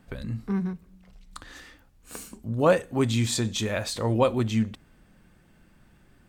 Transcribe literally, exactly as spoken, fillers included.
happen. Mm-hmm. What would you suggest, or what would you do